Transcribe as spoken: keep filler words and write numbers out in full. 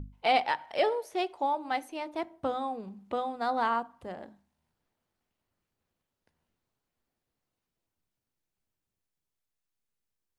É, eu não sei como, mas tem até pão, pão na lata.